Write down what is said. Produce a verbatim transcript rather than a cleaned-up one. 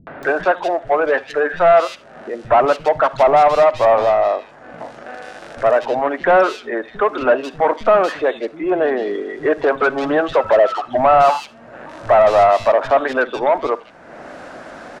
Piensa cómo poder expresar en pocas palabras para, para comunicar eh, toda la importancia que tiene este emprendimiento para Tucumán, para, la, para San Miguel de Tucumán, pero